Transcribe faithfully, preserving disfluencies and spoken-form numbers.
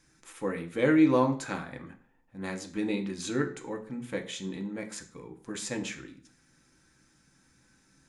for a very long time and has been a dessert or confection in Mexico for centuries.